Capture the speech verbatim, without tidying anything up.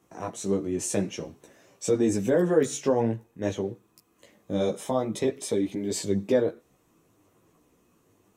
absolutely essential. So these are very, very strong metal, uh, fine tipped, so you can just sort of get it